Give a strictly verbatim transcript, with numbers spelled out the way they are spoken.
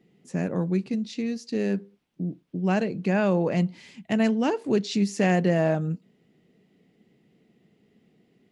set, or we can choose to let it go. And, and I love what you said, um,